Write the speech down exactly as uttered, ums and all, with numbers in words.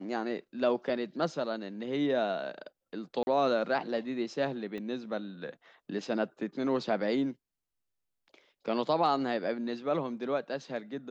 يعني لو كانت مثلا ان هي الطلوع الرحلة دي, دي سهل بالنسبة ل- لسنة اتنين وسبعين, كانوا طبعا هيبقى بالنسبة لهم دلوقتي اسهل جدا